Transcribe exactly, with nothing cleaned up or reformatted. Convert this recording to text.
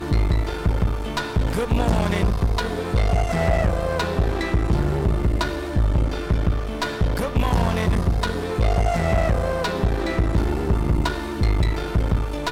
Good morning. Good morning.